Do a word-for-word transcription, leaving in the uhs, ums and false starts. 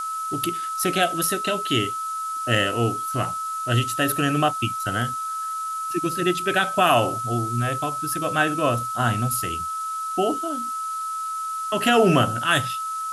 O que você quer, você quer o quê? É, ou, sei lá, a gente tá escolhendo uma pizza, né? Você gostaria de pegar qual? Ou, né, qual que você go- mais gosta? Ai, não sei. Porra, qualquer uma. Ai,